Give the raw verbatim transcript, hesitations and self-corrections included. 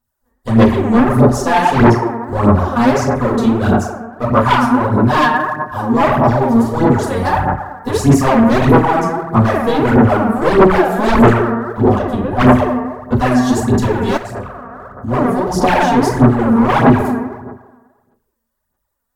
and making wonderful pistachios one of the highest protein nuts, but perhaps more than that, I love all of the flavors they have. Their sea salt and vinegar ones are my favorite and are really that flavor. I want to keep it healthy, but that's just the tip of the iceberg. Wonderful pistachios come in a variety of